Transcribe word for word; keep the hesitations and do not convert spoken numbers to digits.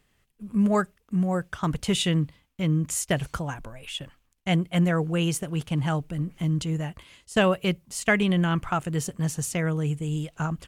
more more competition instead of collaboration. And and there are ways that we can help and, and do that. So it starting a nonprofit isn't necessarily the um,